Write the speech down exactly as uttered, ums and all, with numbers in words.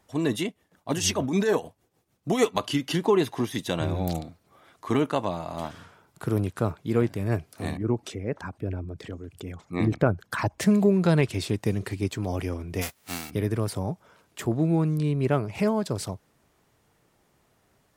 혼내지? 아저씨가 음. 뭔데요? 뭐요? 막 길, 길거리에서 그럴 수 있잖아요. 음. 그럴까봐. 그러니까 이럴 때는 네. 이렇게 답변 한번 드려볼게요. 음. 일단 같은 공간에 계실 때는 그게 좀 어려운데 음. 예를 들어서 조부모님이랑 헤어져서